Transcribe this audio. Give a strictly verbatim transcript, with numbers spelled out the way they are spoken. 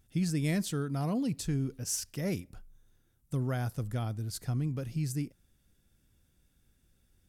He's the answer not only to escape the wrath of God that is coming, but he's the